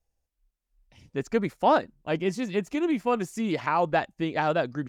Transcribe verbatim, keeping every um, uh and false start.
it's going to be fun. Like, it's just, it's going to be fun to see how that thing, how that group